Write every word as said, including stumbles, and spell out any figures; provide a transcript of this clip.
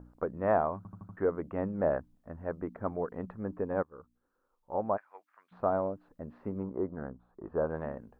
But now, you have again met and have become more intimate than ever. All my hope from silence and seeming ignorance is at an end.